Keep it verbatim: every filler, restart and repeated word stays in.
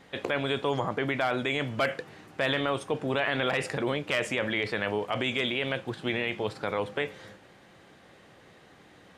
लगता है मुझे तो वहाँ पे भी डाल देंगे, बट पहले मैं उसको पूरा एनालाइज करूँगी कैसी एप्लीकेशन है वो। अभी के लिए मैं कुछ भी नहीं पोस्ट कर रहा उस पर।